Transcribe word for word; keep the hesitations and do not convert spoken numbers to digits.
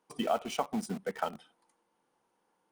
Die Artischocken sind bekannt.